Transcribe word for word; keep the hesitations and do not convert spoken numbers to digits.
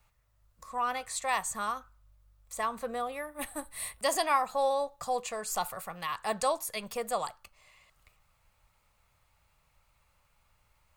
Chronic stress, huh? Sound familiar? Doesn't our whole culture suffer from that? Adults and kids alike.